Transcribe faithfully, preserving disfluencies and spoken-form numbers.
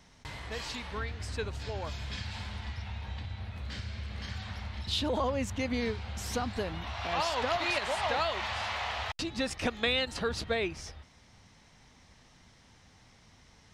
that she brings to the floor. She'll always give you something. Oh, Stokes. Kiah Stokes. She just commands her space.